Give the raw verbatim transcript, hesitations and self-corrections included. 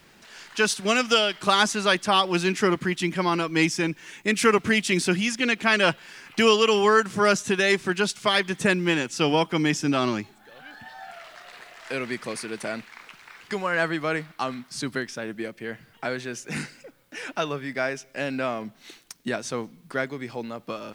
Just one of the classes I taught was Intro to Preaching. Come on up, Mason. Intro to Preaching. So he's going to kind of do a little word for us today for just five to ten minutes. So welcome, Mason Donnelly. It'll be closer to ten. Good morning, everybody. I'm super excited to be up here. I was just, I love you guys. And um, yeah, so Greg will be holding up a